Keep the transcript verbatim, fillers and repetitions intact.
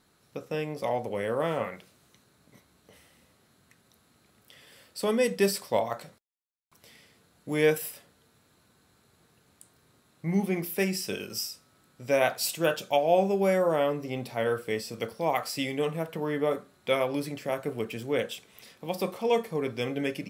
the things all the way around. So I made Disc Clock with moving faces that stretch all the way around the entire face of the clock, so you don't have to worry about uh, losing track of which is which. I've also color-coded them to make it